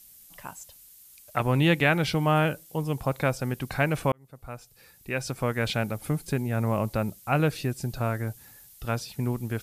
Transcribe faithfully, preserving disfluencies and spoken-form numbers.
Podcast. Abonniere gerne schon mal unseren Podcast, damit du keine Folgen verpasst. Die erste Folge erscheint am fünfzehnten Januar und dann alle vierzehn Tage, dreißig Minuten. Wir